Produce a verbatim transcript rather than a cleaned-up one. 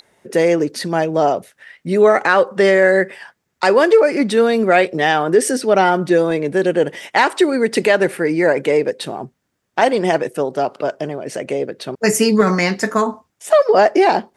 daily to my love. You are out there. I wonder what you're doing right now. And this is what I'm doing. And da, da, da. After we were together for a year, I gave it to him. I didn't have it filled up, but anyways, I gave it to him. Was he romantical? Somewhat, yeah.